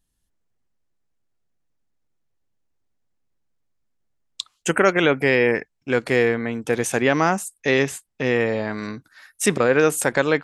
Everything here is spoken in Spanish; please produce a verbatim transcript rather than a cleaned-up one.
Yo creo que lo que, lo que me interesaría más es, em, sí, poder sacarle